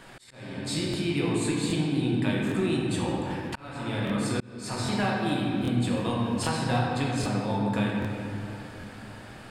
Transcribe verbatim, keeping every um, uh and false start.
地域医療推進委員会副委員長、田無にあります指田委員長の指田淳さんをお迎え